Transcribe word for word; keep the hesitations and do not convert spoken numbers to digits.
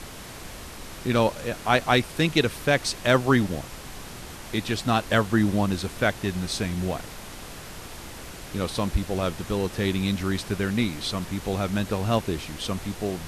You know, I, I think it affects everyone. It's just not everyone is affected in the same way. You know, some people have debilitating injuries to their knees. Some people have mental health issues. Some people